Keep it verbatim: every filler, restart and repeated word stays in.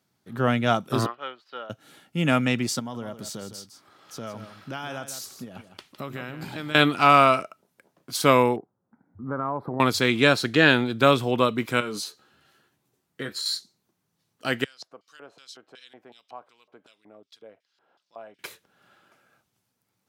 growing up, uh-huh. as opposed to, you know, maybe some other episodes. So that, that's, yeah. Okay. And then, uh, so then I also want to say, yes, again, it does hold up because it's, I guess, the predecessor to anything apocalyptic that we know today. Like,